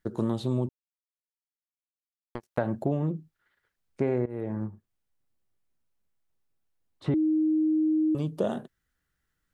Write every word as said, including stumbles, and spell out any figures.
se conoce mucho Cancún, que sí, bonita,